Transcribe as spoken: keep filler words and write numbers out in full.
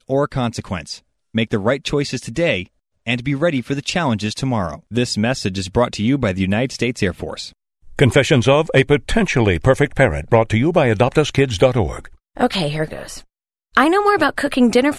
or consequence. Make the right choices today and be ready for the challenges tomorrow. This message is brought to you by the United States Air Force. Confessions of a Potentially Perfect Parent, brought to you by adopt us kids dot org. Okay, here goes. I know more about cooking dinner